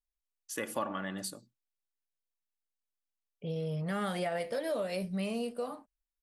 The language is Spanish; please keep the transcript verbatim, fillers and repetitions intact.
se forman en eso. Eh, no, diabetólogo es médico